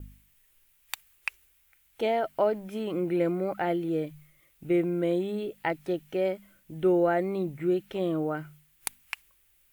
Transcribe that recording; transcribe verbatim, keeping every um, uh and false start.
Ke odi nglemu alie be meyi akeke doa ni djue kenwa.